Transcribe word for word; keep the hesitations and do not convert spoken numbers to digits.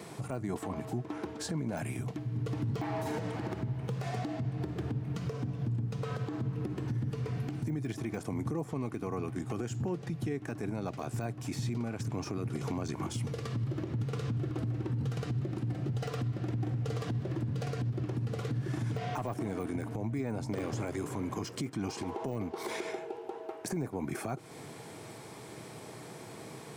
ραδιοφωνικού σεμιναρίου. Δημήτρης Τρίκας στο μικρόφωνο και το ρόλο του οικοδεσπότη και Κατερίνα Λαπαδάκη σήμερα στην κονσόλα του ήχου μαζί μας. Από αυτήν εδώ την εκπομπή, ένας νέος ραδιοφωνικός κύκλος λοιπόν στην εκπομπή ΦΑΚ.